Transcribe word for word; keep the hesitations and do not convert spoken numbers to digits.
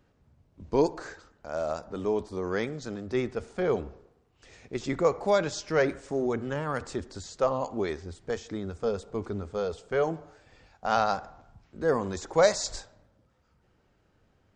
book, uh, The Lord of the Rings, and indeed the film, is you've got quite a straightforward narrative to start with, especially in the first book and the first film. Uh, they're on this quest.